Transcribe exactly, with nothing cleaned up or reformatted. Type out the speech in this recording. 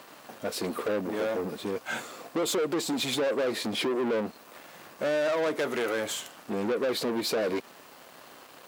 That's incredible yeah. performance, yeah. What sort of distance is you like racing, short or long? Uh, I like every race. Yeah, you got racing every Saturday?